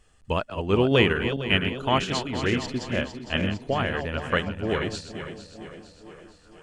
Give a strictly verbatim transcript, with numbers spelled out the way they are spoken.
But a little later, Andy cautiously raised his head and inquired in a frightened voice,